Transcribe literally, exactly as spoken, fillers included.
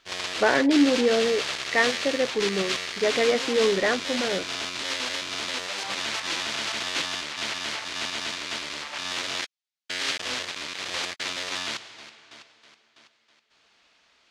Barney murió de cáncer de pulmón, ya que había sido un gran fumador.